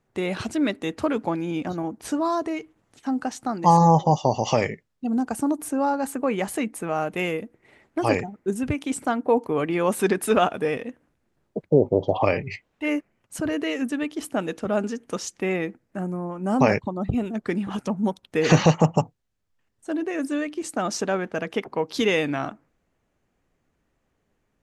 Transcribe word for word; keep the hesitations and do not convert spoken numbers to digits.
て初めてトルコにあのツアーで参加したんですよ。ああ、ははは、はい。でもなんかそのツアーがすごい安いツアーで、なぜかはい。ウズベキスタン航空を利用するツアーで、ほうほうほう、はい。で、それでウズベキスタンでトランジットして、あの、なんはい。だこの変な国はと思って、それでウズベキスタンを調べたら結構綺麗な